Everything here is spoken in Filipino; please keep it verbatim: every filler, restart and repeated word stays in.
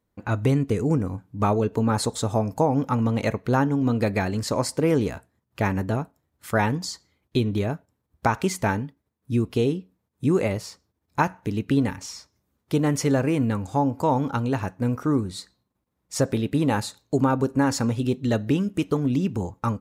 A twenty-one, bawal pumasok sa Hong Kong ang mga eroplanong manggagaling sa Australia, Canada, France, India, Pakistan, U K, U S, at Pilipinas. Kinansela rin ng Hong Kong ang lahat ng cruise. Sa Pilipinas, umabot na sa mahigit labing pitong libo ang